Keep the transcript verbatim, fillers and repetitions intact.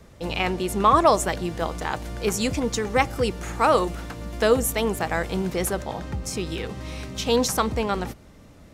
And these models that you build up is you can directly probe those things that are invisible to you. Change something on the